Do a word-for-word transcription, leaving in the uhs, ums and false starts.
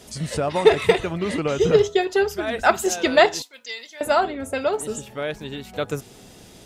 Diesen Server und der kriegt aber nur so Leute. Ich glaube, ich hab's mit Absicht gematcht mit denen. Ich weiß auch nicht, was da los ist. Ich, ich weiß nicht, ich glaube, das